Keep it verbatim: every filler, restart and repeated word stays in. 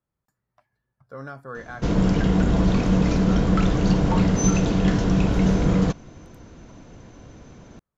They're not very active.